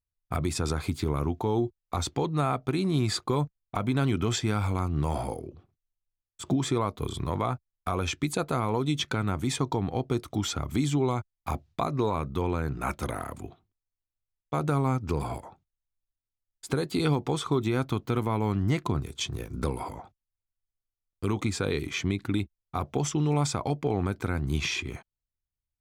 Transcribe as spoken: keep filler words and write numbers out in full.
aby sa zachytila rukou, a spodná prinízko, aby na ňu dosiahla nohou. Skúsila to znova, ale špicatá lodička na vysokom opätku sa vyzula a padla dole na trávu. Padala dlho. Z tretieho poschodia to trvalo nekonečne dlho. Ruky sa jej šmykli a posunula sa o pol metra nižšie.